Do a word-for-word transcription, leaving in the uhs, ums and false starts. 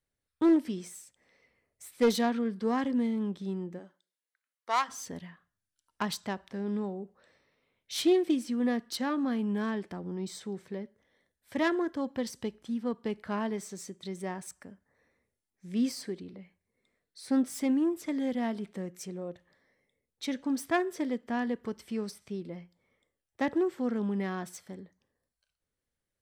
Un vis, stejarul doarme în ghindă, pasărea așteaptă în ou și în viziunea cea mai înaltă a unui suflet freamătă o perspectivă pe cale să se trezească. Visurile sunt semințele realităților. Circumstanțele tale pot fi ostile, dar nu vor rămâne astfel.